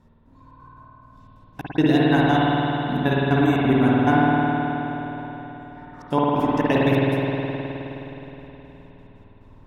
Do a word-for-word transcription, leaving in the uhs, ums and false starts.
أعتقد أنها من الأهمية بمكان سواء في التعريف